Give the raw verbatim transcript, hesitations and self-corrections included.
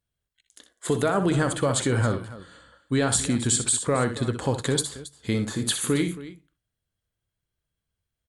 For that, we have to ask your help. We ask you to subscribe to the podcast. Hint, it's free.